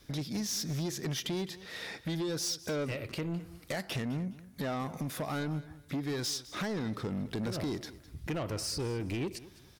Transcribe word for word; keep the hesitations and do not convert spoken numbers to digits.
eigentlich ist, wie es entsteht, wie wir es äh, erkennen. erkennen, ja, und vor allem, wie wir es heilen können, denn das genau. geht. Genau, das äh, geht.